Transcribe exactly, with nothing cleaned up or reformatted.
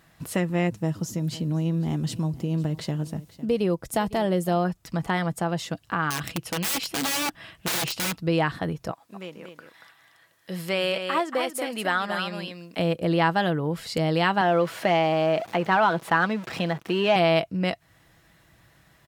צוות ואיך עושים שינויים משמעותיים בהקשר הזה. בדיוק, קצת על לזהות מתי המצב החיצוני השתנה, ולהשתנות ביחד איתו. בדיוק. ואז בעצם דיברנו עם אליאב אלאלוף, שאליאב אלאלוף הייתה לו הרצאה מבחינתי מאוד